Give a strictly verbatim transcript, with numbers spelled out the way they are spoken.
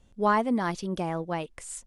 Why the Nightingale Wakes.